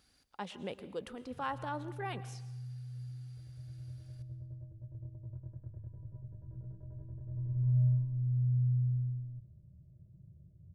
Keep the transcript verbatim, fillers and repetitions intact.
I should make a good twenty-five thousand francs.